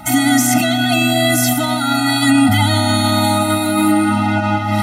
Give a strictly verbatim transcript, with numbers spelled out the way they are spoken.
The sky is falling down.